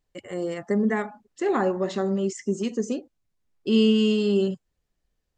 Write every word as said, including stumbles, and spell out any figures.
É, até me dá, sei lá, eu achava meio esquisito assim. E